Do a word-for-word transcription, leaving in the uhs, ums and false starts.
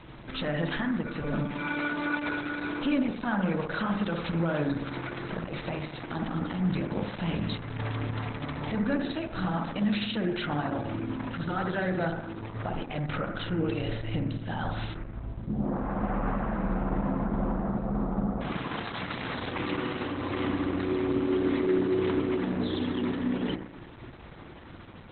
had handed to them. He and his family were carted off to Rome, where they faced an unenviable fate. They were going to take part in a show trial, presided over by the Emperor Claudius himself.